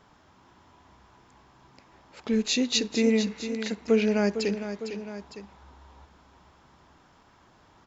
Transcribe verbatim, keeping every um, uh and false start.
включи четыре как пожиратель